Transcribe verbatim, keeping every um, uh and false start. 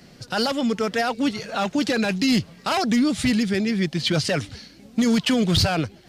alafu mtoto akuje akuje na D. How do you feel even if it is yourself? Ni uchungu sana.